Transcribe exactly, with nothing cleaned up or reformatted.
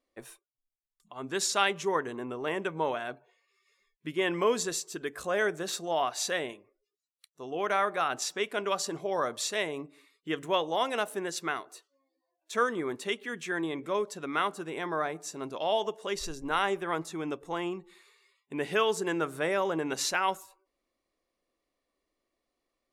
on this side Jordan in the land of Moab, began Moses to declare this law, saying, The Lord our God spake unto us in Horeb, saying, Ye have dwelt long enough in this mount. Turn you and take your journey and go to the mount of the Amorites and unto all the places nigh thereunto in the plain, in the hills and in the vale and in the south,